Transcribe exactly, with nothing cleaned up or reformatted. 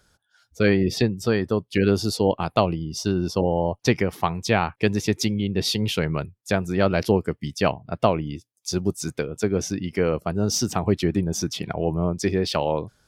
所以现所以都觉得是说啊，道理是说这个房价跟这些精英的薪水们这样子要来做个比较，那到底值不值得，这个是一个反正市场会决定的事情啊，我们这些小